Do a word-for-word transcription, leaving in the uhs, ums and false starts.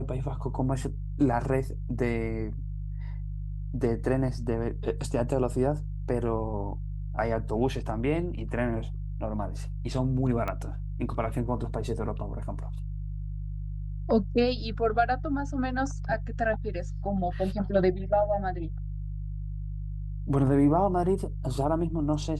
País Vasco, cómo es la red de, de trenes de, de alta velocidad, pero hay autobuses también y trenes normales. Y son muy baratos en comparación con otros países de Europa, por ejemplo. Ok, y por barato más o menos, ¿a qué te refieres? Como por ejemplo de Bilbao a Madrid. Bueno, de Bilbao a Madrid, o sea, ahora mismo no sé